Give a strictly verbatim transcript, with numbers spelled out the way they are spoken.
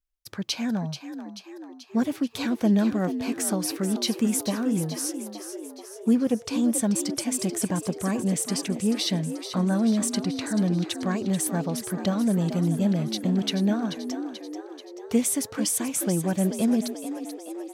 per channel. What if we count the number of pixels for each of these values? We would obtain some statistics about the brightness distribution, allowing us to determine which brightness levels predominate in the image and which are not. This is precisely what an image